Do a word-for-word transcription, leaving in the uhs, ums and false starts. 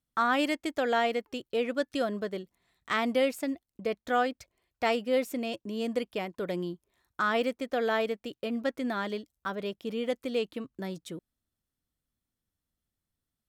ആയിരത്തിതൊള്ളായിരത്തിഎഴുപത്തിഒൻപതിൽ Anderson Detroit ടൈഗേഴ്സിനെ നിയന്ത്രിക്കാൻ തുടങ്ങി, ആയിരത്തിതൊള്ളായിരത്തിഎൺപത്തിനാലിൽ അവരെ കിരീടത്തിലേക്കും നയിച്ചു.